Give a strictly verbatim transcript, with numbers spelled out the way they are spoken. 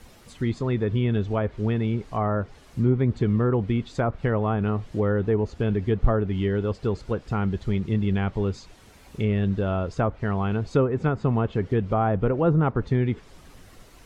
recently that he and his wife Winnie are moving to Myrtle Beach, South Carolina, where they will spend a good part of the year. They'll still split time between Indianapolis and uh, South Carolina. So it's not so much a goodbye, but it was an opportunity